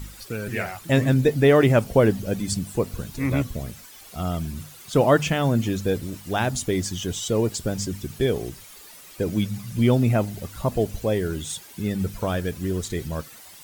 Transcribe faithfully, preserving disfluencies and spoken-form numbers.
Instead, yeah. And, and they already have quite a, a decent footprint at mm-hmm. that point. Um, so our challenge is that lab space is just so expensive to build that we we only have a couple players in the private real estate market